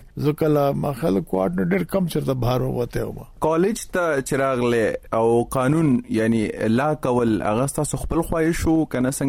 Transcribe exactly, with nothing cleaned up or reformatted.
ځکه ما خلک کوارډ ډېر کم چرته بهر وته و کالج ته چراغله او قانون یعنی لا کول هغه تاسو خپل خواهش شو کنه